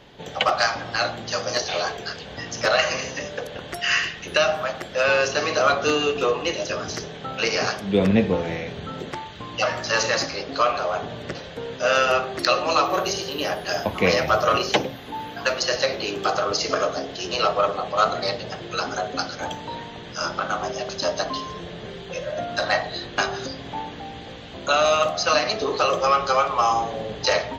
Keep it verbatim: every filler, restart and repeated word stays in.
Apakah benar? Jawabannya salah. Sekarang kita uh, saya minta waktu dua menit aja mas. Boleh ya? Dua menit boleh. Ya, saya share screen kawan-kawan. Uh, kalau mau lapor di sini ada okay. namanya patrolisi. Anda bisa cek di patrolisi pada tadi. Ini laporan-laporan terkait dengan pelanggaran-pelanggaran uh, apa namanya kejahatan di internet. Nah, uh, selain itu kalau kawan-kawan mau cek